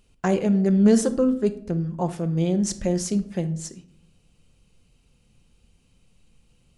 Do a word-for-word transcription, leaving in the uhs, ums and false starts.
I am the miserable victim of a man's passing fancy.